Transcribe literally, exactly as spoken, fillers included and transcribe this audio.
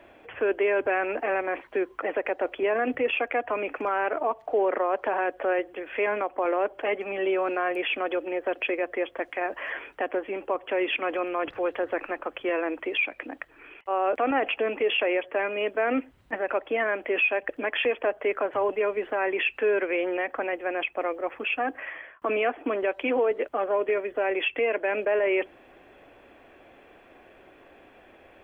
Fő-délben elemeztük ezeket a kijelentéseket, amik már akkorra, tehát egy fél nap alatt egy milliónál is nagyobb nézettséget értek el. Tehát az impaktja is nagyon nagy volt ezeknek a kijelentéseknek. A tanács döntése értelmében ezek a kijelentések megsértették az audiovizuális törvénynek a negyvenes paragrafusát, ami azt mondja ki, hogy az audiovizuális térben beleért